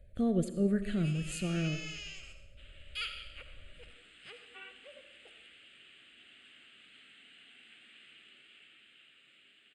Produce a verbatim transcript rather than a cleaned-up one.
Paul was overcome with sorrow.